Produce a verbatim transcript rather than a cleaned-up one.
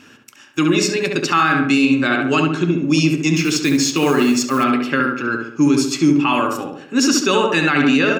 The reasoning at the time being that one couldn't weave interesting stories around a character who was too powerful. And this is still an idea